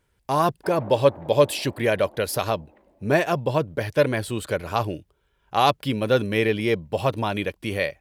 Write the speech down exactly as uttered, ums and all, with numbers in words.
آپ کا بہت بہت شکریہ ڈاکٹر صاحب! میں اب بہت بہتر محسوس کر رہا ہوں۔ آپ کی مدد میرے لیے بہت معنی رکھتی ہے۔